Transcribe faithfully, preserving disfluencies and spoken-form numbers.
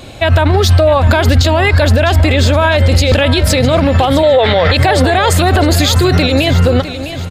Тому, что каждый человек каждый раз переживает эти традиции и нормы по-новому. И каждый раз в этом и существует элемент